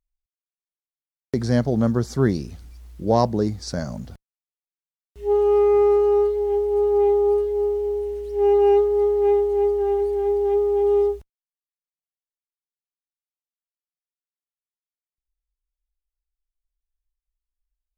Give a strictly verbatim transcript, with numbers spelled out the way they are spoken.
Example number three, wobbly sound.